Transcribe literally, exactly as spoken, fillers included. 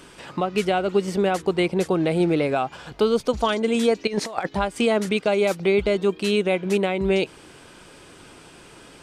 बाकी ज़्यादा कुछ इसमें आपको देखने को नहीं मिलेगा। तो दोस्तों फाइनली ये तीन सौ अट्ठासी एम बी का ये अपडेट है जो कि रेडमी नाइन में